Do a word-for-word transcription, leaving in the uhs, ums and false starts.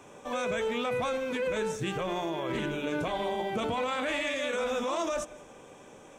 Avec la femme du président, il est temps de prendre la ville.